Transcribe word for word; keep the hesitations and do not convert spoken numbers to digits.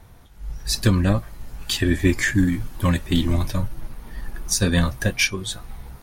Cet homme-là, qui avait vécu dans les pays lointains, savait un tas de choses.